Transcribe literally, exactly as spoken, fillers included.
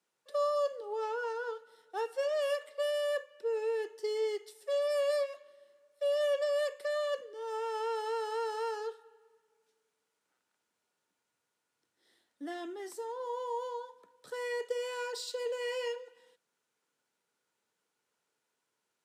tout noir, avec les petites filles et les canards. La maison près des H L M